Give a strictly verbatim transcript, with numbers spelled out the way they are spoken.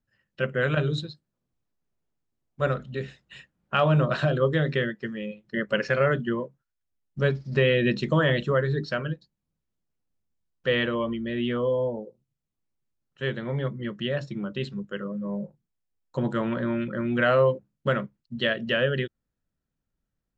¿Reflejan las luces? Bueno, yo- ah, bueno, algo que, que, que me, que me parece raro, yo de, de, de chico me han hecho varios exámenes, pero a mí me dio, o sea, yo tengo mio- miopía, astigmatismo, pero no, como que un- en un, en un grado, bueno, ya, ya debería.